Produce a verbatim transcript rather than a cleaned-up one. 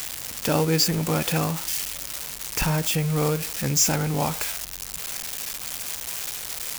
Dalway Singapore Hotel, Ta Cheng Road and Siren Walk.